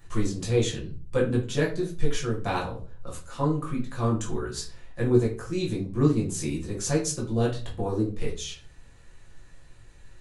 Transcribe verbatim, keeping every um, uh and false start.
presentation, but an objective picture of battle, of concrete contours, and with a cleaving brilliancy that excites the blood to boiling pitch.